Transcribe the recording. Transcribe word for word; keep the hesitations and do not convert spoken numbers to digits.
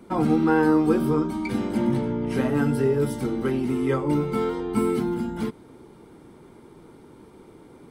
Old man with a transistor radio.